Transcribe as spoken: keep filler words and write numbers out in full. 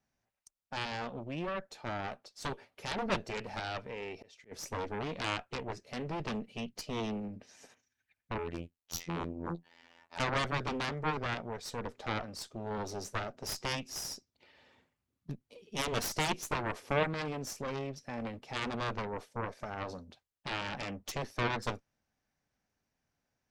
Uh, we are taught, so Canada did have a history of slavery. Uh, it was ended in eighteen thirty-two. However, the number that we're sort of taught in schools is that the states, in the states there were four million slaves, and in Canada there were four thousand. Uh, and two-thirds of